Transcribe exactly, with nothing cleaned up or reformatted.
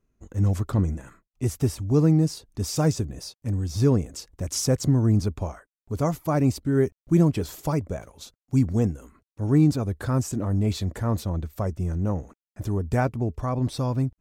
and overcoming them. It's this willingness, decisiveness, and resilience that sets Marines apart. With our fighting spirit, we don't just fight battles, we win them. Marines are the constant our nation counts on to fight the unknown. And through adaptable problem solving,